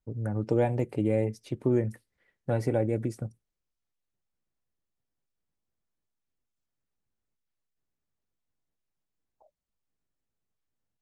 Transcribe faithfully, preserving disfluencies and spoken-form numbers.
el Naruto grande que ya es Shippuden. No sé si lo hayas visto.